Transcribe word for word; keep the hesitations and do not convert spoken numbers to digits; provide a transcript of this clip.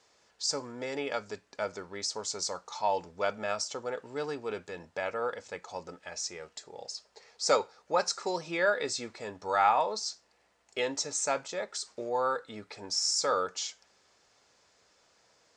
So many of the of the resources are called Webmaster when it really would have been better if they called them S E O tools. So what's cool here is you can browse into subjects or you can search